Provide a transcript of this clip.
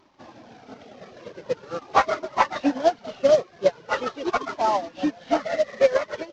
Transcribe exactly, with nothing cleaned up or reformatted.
She loves the show. Yeah, she's just tall. She's just very